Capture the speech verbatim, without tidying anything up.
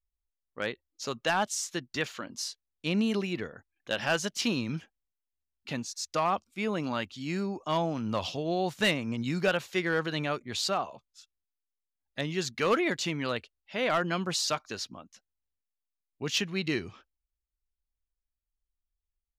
right? So that's the difference. Any leader that has a team can stop feeling like you own the whole thing and you got to figure everything out yourself. And you just go to your team. You're like, hey, our numbers suck this month. What should we do?